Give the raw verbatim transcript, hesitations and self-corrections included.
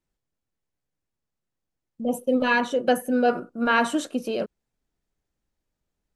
بس ما عش... بس ما ما عاشوش كتير.